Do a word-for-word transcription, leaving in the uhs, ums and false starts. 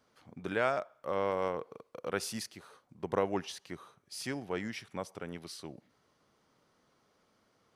для э, российских добровольческих сил, воюющих на стороне ВСУ.